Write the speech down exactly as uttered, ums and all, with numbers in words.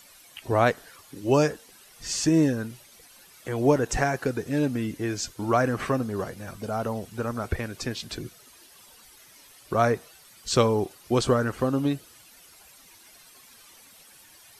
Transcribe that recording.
right? What sin and what attack of the enemy is right in front of me right now that I don't, that I'm not paying attention to, right? So what's right in front of me?